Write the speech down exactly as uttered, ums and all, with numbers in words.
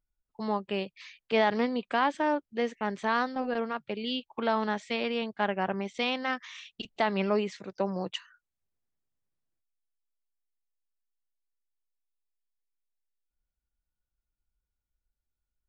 como que quedarme en mi casa descansando, ver una película, una serie, encargarme cena y también lo disfruto mucho.